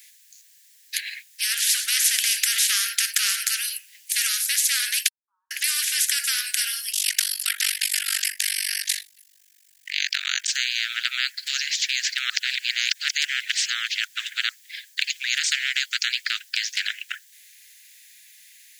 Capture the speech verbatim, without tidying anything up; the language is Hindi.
लेकिन मेरा सैटरडे पता नहीं कब किस दिन आएगा।